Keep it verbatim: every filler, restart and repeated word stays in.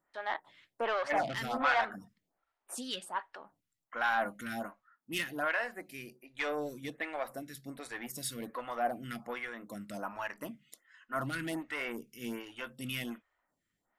persona, pero o sea, a mí me da... Sí, exacto. Claro, claro. Mira, la verdad es de que yo, yo tengo bastantes puntos de vista sobre cómo dar un apoyo en cuanto a la muerte. Normalmente eh, yo tenía el